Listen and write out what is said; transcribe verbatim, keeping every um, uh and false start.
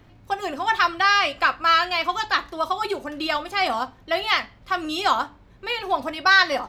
คนอื่นเขาก็ทำได้กลับมาไงเขาก็ตัดตัวเขาก็อยู่คนเดียวไม่ใช่เหรอแล้วเนี่ยทำงี้เหรอไม่เป็นห่วงคนในบ้านเลยเหรอ